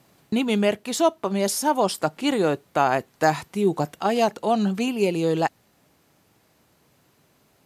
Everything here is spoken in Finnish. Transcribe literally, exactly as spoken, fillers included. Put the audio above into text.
Nimimerkki Soppamies Savosta kirjoittaa, että tiukat ajat on viljelijöillä.